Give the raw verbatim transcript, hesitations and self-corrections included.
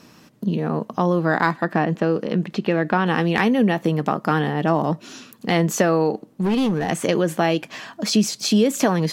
you know, all over Africa. And so in particular, Ghana, I mean, I know nothing about Ghana at all. And so reading this, it was like, she, she is telling